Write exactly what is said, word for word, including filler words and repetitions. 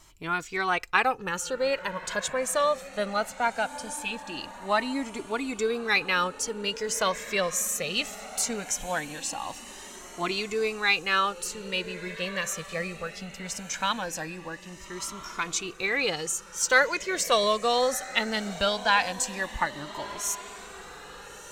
You know, if you're like, I don't masturbate, I don't touch myself, then let's back up to safety. What are you do- what are you doing right now to make yourself feel safe to exploring yourself? What are you doing right now to maybe regain that safety? Are you working through some traumas? Are you working through some crunchy areas? Start with your solo goals and then build that into your partner goals.